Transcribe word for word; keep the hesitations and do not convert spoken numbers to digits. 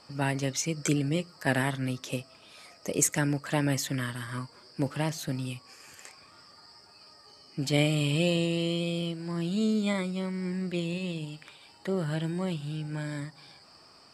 बा जब से दिल में करार नइखे। तो इसका मुखरा मैं सुना रहा हूँ, मुखरा सुनिए। जय मैया अम्बे तोहर महिमा